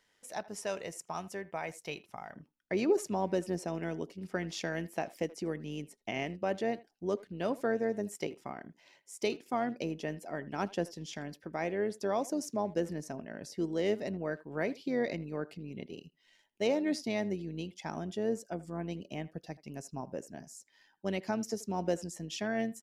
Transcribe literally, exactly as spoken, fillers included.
This episode is sponsored by State Farm. Are you a small business owner looking for insurance that fits your needs and budget? Look no further than State Farm. State Farm agents are not just insurance providers, they're also small business owners who live and work right here in your community. They understand the unique challenges of running and protecting a small business. When it comes to small business insurance,